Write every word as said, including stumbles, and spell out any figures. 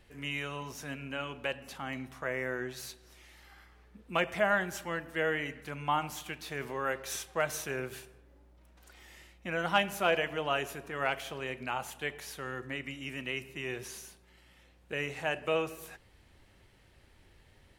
meals and no bedtime prayers. My parents weren't very demonstrative or expressive. You know, in hindsight, I realized that they were actually agnostics or maybe even atheists. They had both